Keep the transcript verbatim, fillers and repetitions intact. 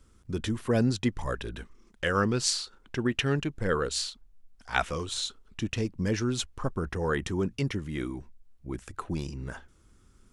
The two friends departed, Aramis to return to Paris, Athos to take measures preparatory to an interview with the Queen.